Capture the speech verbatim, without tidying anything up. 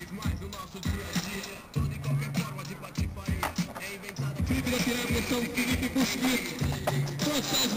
mais do nosso dia a dia, toda e qualquer forma de patifaria é inventada. Felipe da Pirâmide, São Felipe Busquito.